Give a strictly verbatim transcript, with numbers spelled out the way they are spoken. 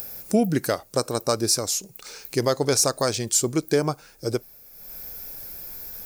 pública para tratar desse assunto. Quem vai conversar com a gente sobre o tema é o